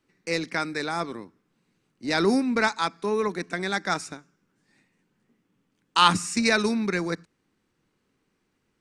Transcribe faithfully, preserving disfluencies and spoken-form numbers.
el candelabro y alumbra a todos los que están en la casa, así alumbre vuestra